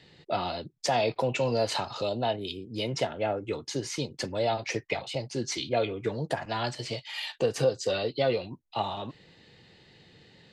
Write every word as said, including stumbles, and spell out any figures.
呃，在公众的场合那里演讲要有自信，怎么样去表现自己，要有勇敢啊这些的特质，要有啊。呃